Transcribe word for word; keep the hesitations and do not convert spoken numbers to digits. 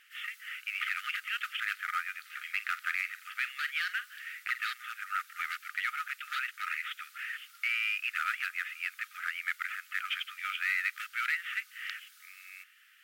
Y dije, luego, ¿y a ti no te gustaría hacer radio? Digo, pues a mí me encantaría. Y dice, pues ven mañana que te vamos a hacer una prueba, porque yo creo que tú vales para esto. Eh, y nada, y al día siguiente, pues allí me presenté en los estudios de, de Cope Orense.